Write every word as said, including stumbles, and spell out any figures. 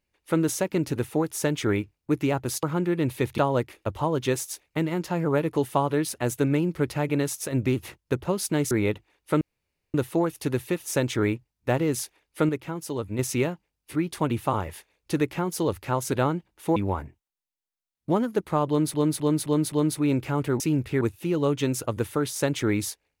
From the second to the fourth century, with the apostolic apologists and anti-heretical fathers as the main protagonists, and b. the post-Nicene period, from the fourth to the fifth century, that is, from the Council of Nicaea, three twenty-five, to the Council of Chalcedon, four forty-one. One of the problems we encounter with theologians of the first centuries